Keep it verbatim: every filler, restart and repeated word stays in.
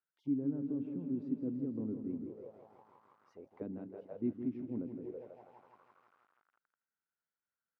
qu'il a l'intention de s'établir dans le pays. Ces Kanaks défricheront la terre.